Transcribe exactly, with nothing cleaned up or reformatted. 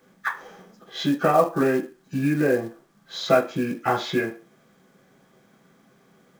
Sika'apule'ile saki asye.